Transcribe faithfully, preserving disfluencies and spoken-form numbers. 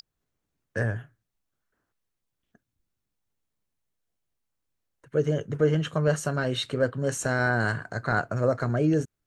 É. Depois, tem- depois a gente conversa mais, que vai começar a, ca- a rolar com a Maísa.